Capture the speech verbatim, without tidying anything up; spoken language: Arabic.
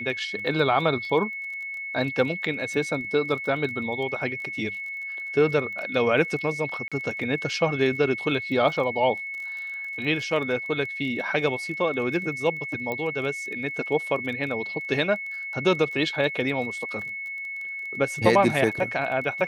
عندكش الا العمل الحر، انت ممكن اساسا تقدر تعمل بالموضوع ده حاجات كتير. تقدر لو عرفت تنظم خطتك ان انت الشهر ده يقدر يدخل لك فيه عشر اضعاف غير الشهر اللي هيدخل لك فيه حاجه بسيطه. لو قدرت تظبط الموضوع ده بس ان انت توفر من هنا وتحط هنا، هتقدر تعيش حياه كريمه ومستقره. بس هي دي طبعا الفكرة. هيحتاج هتحتاج